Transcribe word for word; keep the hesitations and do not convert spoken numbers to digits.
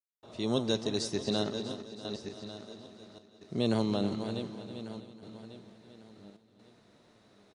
في مدة الاستثناء، منهم من